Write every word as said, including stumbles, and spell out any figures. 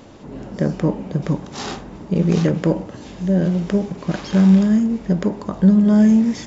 the book the book maybe the book the book got some lines the book got no lines